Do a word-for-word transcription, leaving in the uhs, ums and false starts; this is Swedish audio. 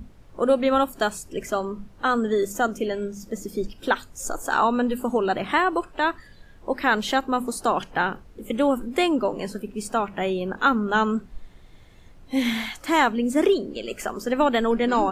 Och då blir man oftast liksom anvisad till en specifik plats. Att säga, ja men du får hålla dig här borta. Och kanske att man får starta, för då, den gången så fick vi starta i en annan eh, tävlingsring liksom. Så det var den ordinarie